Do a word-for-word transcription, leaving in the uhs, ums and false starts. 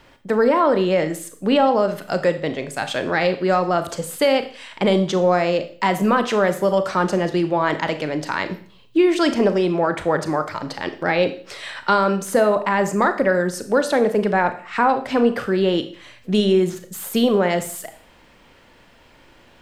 The reality is we all love a good binging session, right? We all love to sit and enjoy as much or as little content as we want at a given time. Usually tend to lean more towards more content, right? Um, so as marketers, we're starting to think about how can we create these seamless